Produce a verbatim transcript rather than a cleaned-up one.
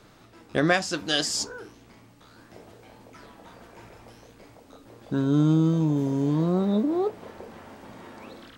Their massiveness. Mm-hmm.